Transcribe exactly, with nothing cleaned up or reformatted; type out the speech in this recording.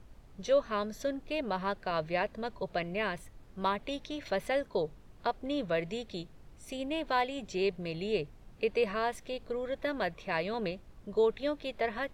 जो हाम्सुन के महाकाव्यात्मक उपन्यास, माटी की फसल को, अपनी वर्दी की, सीने वाली जेब में लिए, इतिहास के क्रूरतम अध्यायों में, गोटियों की तरह